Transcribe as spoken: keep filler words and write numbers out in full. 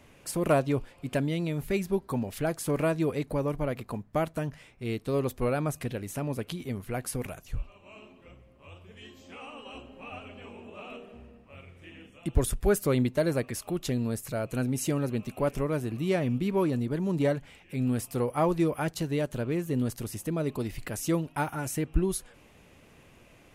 Flaxo Radio y también en Facebook como Flaxo Radio Ecuador para que compartan eh, todos los programas que realizamos aquí en Flaxo Radio. Y por supuesto, invitarles a que escuchen nuestra transmisión las veinticuatro horas del día en vivo y a nivel mundial en nuestro audio H D a través de nuestro sistema de codificación A A C Plus.